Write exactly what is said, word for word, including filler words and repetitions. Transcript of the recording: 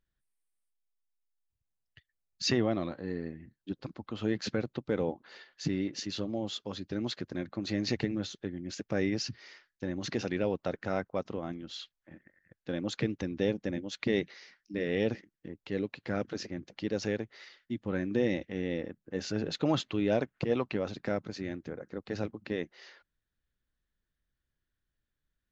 Sí, bueno, la- eh, yo tampoco soy experto, pero sí, sí somos o sí tenemos que tener conciencia que en, nues- en este país tenemos que salir a votar cada cuatro años. Eh, tenemos que entender, tenemos que leer eh, qué es lo que cada presidente quiere hacer y por ende eh, es, es como estudiar qué es lo que va a hacer cada presidente, ¿verdad? Creo que es algo que